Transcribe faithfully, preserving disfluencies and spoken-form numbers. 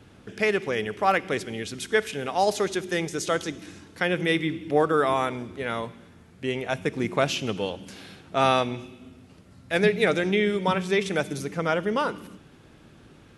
Your pay-to-play and your product placement and your subscription and all sorts of things that start to kind of maybe border on, you know, being ethically questionable. Um, and there, you know, there are new monetization methods that come out every month.